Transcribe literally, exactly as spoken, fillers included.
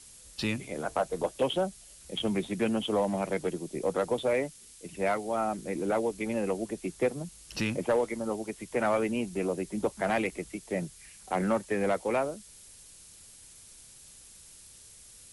sí. que es la parte costosa, eso en principio no se lo vamos a repercutir. Otra cosa es ese agua, el, el agua que viene de los buques cisterna, sí. ese agua que viene de los buques cisterna va a venir de los distintos canales que existen al norte de la colada,